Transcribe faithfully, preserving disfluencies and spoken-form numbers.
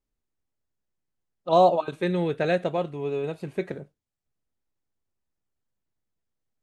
اه و2003 برضو نفس الفكره.